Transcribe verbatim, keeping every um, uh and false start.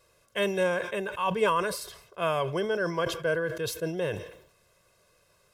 And, uh, and I'll be honest, uh, women are much better at this than men.